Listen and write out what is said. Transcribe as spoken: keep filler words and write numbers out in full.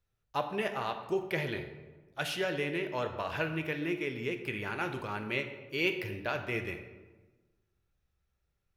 اپنے آپ کو کہہ لیں، اشیاء لینے اور باہر نکلنے کے لیے کریانہ دکان میں ایک گھنٹہ دے دیں۔